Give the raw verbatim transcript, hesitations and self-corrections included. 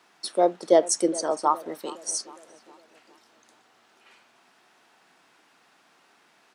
Scrub the dead skin cells off your face.